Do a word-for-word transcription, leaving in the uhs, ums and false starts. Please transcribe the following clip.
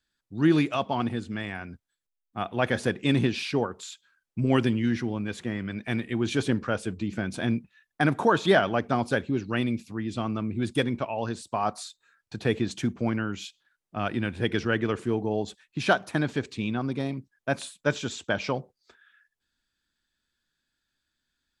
really up on his man, uh, like I said, in his shorts more than usual in this game. And, and it was just impressive defense. And, and of course, yeah, like Donald said, he was raining threes on them. He was getting to all his spots to take his two pointers, uh, you know, to take his regular field goals. He shot ten of fifteen on the game. That's, that's just special.